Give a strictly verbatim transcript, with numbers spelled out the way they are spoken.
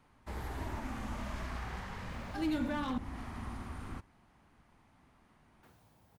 Around.